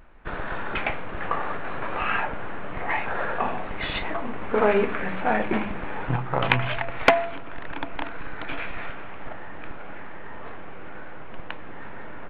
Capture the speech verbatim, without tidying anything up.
Right beside me. No problem.